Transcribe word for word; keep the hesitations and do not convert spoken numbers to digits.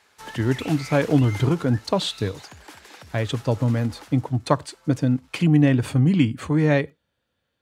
gestuurd omdat hij onder druk een tas steelt. Hij is op dat moment in contact met een criminele familie voor wie hij